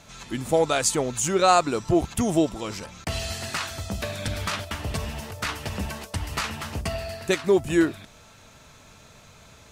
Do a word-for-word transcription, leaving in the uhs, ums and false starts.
Une fondation durable pour tous vos projets. Technopieux.